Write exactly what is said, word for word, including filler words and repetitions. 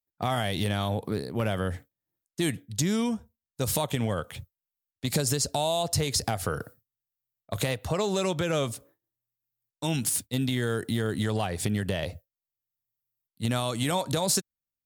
all right, you know, whatever. Dude, do the fucking work because this all takes effort. Okay. Put a little bit of oomph into your, your, your life in your day. You know, you don't, don't sit